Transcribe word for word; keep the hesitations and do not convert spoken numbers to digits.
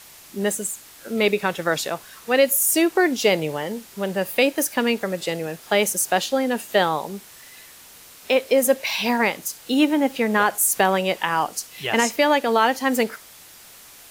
and this is maybe controversial, when it's super genuine, when the faith is coming from a genuine place, especially in a film, it is apparent, even if you're not spelling it out. Yes. And I feel like a lot of times in